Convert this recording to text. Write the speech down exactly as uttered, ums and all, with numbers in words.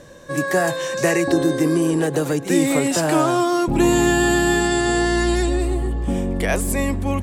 Darei tudo de mim, nada vai te faltar. Descobri que é assim por